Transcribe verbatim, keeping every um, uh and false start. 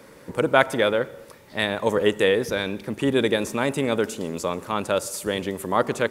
put it back together and, over eight days and competed against nineteen other teams on contests ranging from architecture